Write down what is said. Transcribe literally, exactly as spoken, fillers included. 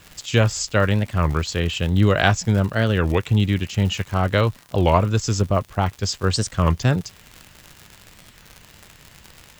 just starting the conversation. You were asking them earlier, what can you do to change Chicago? A lot of this is about practice versus content.